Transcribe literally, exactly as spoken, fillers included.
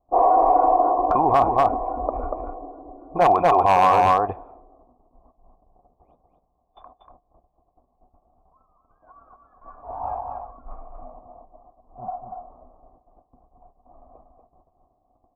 Too hot. That was so hard.